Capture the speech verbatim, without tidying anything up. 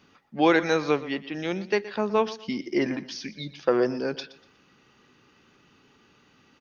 wurde in der Sowjetunion der Krasowski-Ellipsoid verwendet.